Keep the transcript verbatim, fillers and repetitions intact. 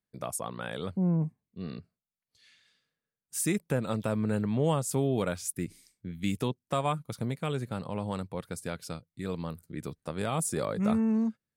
tasan meillä. Mm. Mm. Sitten on tämmöinen mua suuresti vituttava, koska mikä olisikaan Olohuoneen podcast-jakso ilman vituttavia asioita. Mm.